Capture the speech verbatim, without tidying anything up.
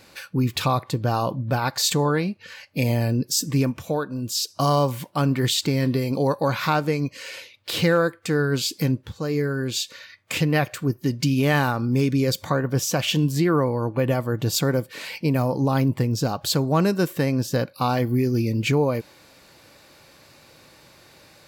We've talked about backstory and the importance of understanding or, or having characters and players connect with the D M, maybe as part of a session zero or whatever, to sort of, you know, line things up. So one of the things that I really enjoy